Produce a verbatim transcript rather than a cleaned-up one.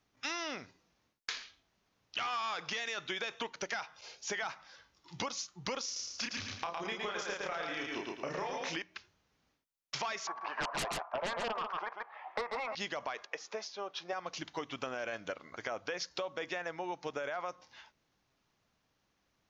Ммм! А, гения, дойде тук, така. Сега, бърз, бърз клип, ако никога не сте правили YouTube. Рол клип, двайсет гигабайта. Рендернат клип, един гигабайт. Естествено, че няма клип, който да не е рендерна. Така, Desktop би джи не могат подаряват